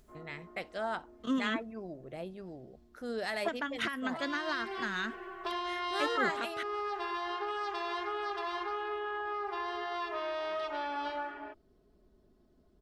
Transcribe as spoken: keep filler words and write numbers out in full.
นะแต่ก็ได้อยู่ได้อยู่คืออะไรที่เป็นพันมันก็น่ารักนะไอ้หูพับ